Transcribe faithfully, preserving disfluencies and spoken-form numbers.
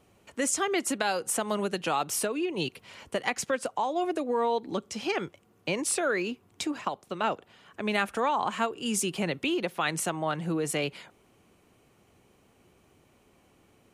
This time it's about someone with a job so unique that experts all over the world look to him in Surrey to help them out. I mean, after all, how easy can it be to find someone who is a